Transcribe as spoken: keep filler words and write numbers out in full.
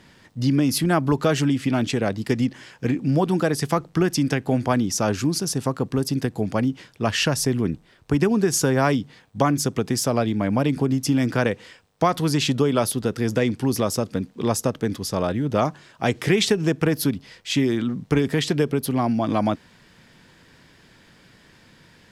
dimensiunea blocajului financiar, adică din modul în care se fac plăți între companii. S-a ajuns să se facă plăți între companii la șase luni. Păi de unde să ai bani să plătești salarii mai mari în condițiile în care patruzeci și doi la sută trebuie să dai în plus la stat, la stat pentru salariu, da? Ai creștere de prețuri și pre, creștere de prețuri la, la